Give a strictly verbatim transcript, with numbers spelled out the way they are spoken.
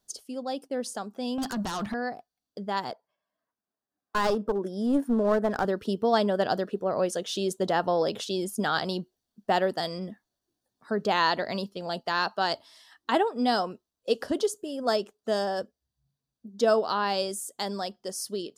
feel like there's something about her that I believe more than other people. I know that other people are always like, she's the devil, like she's not any better than her dad or anything like that. But I don't know. It could just be like the doe eyes and like the sweet